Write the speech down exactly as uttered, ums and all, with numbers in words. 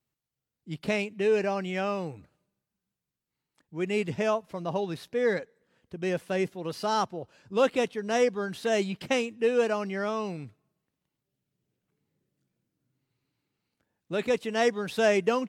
You can't do it on your own. We need help from the Holy Spirit to be a faithful disciple. Look at your neighbor and say, you can't do it on your own. Look at your neighbor and say, don't